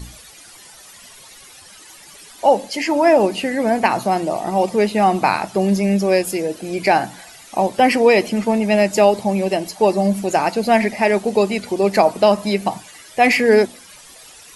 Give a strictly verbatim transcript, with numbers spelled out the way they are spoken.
哦，其实我也有去日本的打算的，然后我特别希望把东京作为自己的第一站。哦，但是我也听说那边的交通有点错综复杂，就算是开着 Google 地图都找不到地方。但是